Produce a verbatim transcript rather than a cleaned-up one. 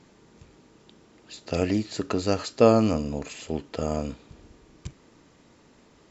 столица казахстана нур султан